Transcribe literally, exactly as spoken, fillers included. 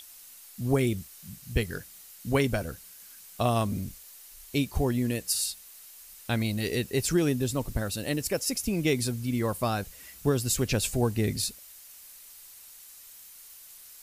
way bigger, way better. Um, eight core units. I mean, it, it's really, there's no comparison. And it's got sixteen gigs of D D R five, whereas the Switch has four gigs.